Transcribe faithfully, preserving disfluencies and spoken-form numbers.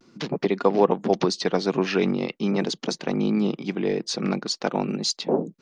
переговоров в области разоружения и нераспространения является многосторонность.